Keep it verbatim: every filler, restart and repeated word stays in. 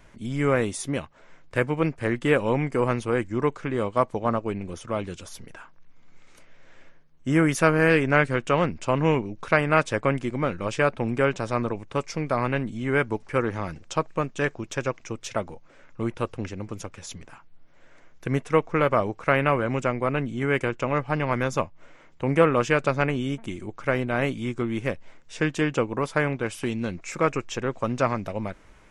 이유에 있으며 대부분 벨기에 어음교환소의 유로클리어가 보관하고 있는 것으로 알려졌습니다. 이유 이사회의 이날 결정은 전후 우크라이나 재건기금을 러시아 동결 자산으로부터 충당하는 이유의 목표를 향한 첫 번째 구체적 조치라고 로이터 통신은 분석했습니다. 드미트로 쿨레바 우크라이나 외무장관은 이유의 결정을 환영하면서 동결 러시아 자산의 이익이 우크라이나의 이익을 위해 실질적으로 사용될 수 있는 추가 조치를 권장한다고 말,